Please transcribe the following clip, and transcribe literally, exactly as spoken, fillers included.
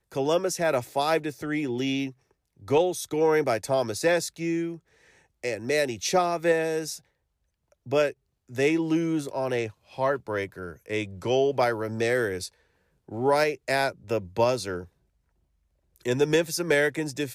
Columbus had a five to three lead. Goal scoring by Thomas Eskew and Manny Chavez. But they lose on a heartbreaker. A goal by Ramirez right at the buzzer. And the Memphis Americans defeat